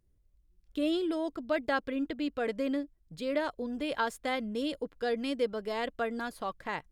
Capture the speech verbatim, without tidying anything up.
केईं लोक बड्डा प्रिंट बी पढ़दे न, जेह्‌ड़ा उं'दे आस्तै नेहे उपकरणें दे बगैर पढ़ना सौखा ऐ।